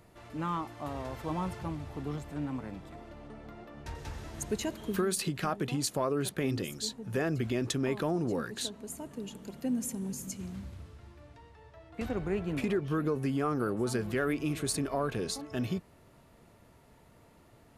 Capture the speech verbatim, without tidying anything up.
на фламандском художественном рынке. First, he copied his father's paintings, then began to make own works. Peter Bruegel the Younger was a very interesting artist, and he